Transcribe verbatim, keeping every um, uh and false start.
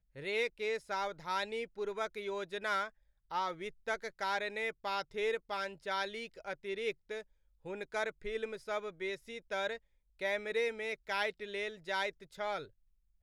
रे के सावधानीपूर्वक योजना आ वित्तक कारणेँ पाथेर पाञ्चालीक अतिरिक्त हुनकर फिल्मसब बेसीतर कैमरेमे काटि लेल जाइत छल।